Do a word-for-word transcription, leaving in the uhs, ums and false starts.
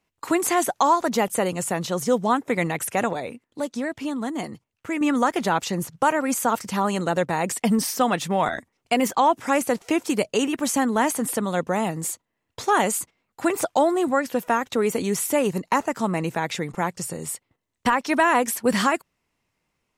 Quince has all the jet-setting essentials you'll want for your next getaway, like European linen, premium luggage options, buttery soft Italian leather bags, and so much more. And is all priced at fifty to eighty percent less than similar brands. Plus, Quince only works with factories that use safe and ethical manufacturing practices. Pack your bags with high